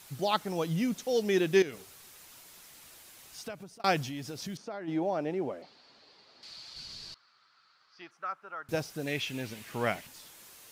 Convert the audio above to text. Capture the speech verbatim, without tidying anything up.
blocking what you told me to do. Step aside, Jesus. Whose side are you on anyway? See, it's not that our destination isn't correct.